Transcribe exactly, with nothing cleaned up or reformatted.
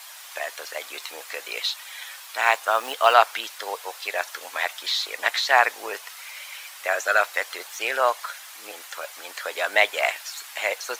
szerepelt az együttműködés. Tehát a mi alapító okiratunk már kissé megsárgult, de az alapvető célok, mint, mint hogy a megye